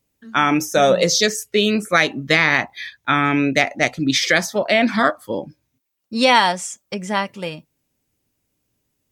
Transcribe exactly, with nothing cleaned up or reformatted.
Um, so it's just things like that, um, that, that can be stressful and hurtful. Yes, exactly.